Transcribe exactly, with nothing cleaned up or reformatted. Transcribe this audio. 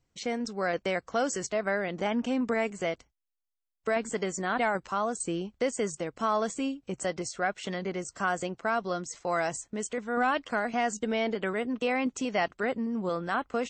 Relations were at their closest ever, and then came Brexit. Brexit is not our policy, this is their policy, it's a disruption and it is causing problems for us. Mister Varadkar has demanded a written guarantee that Britain will not push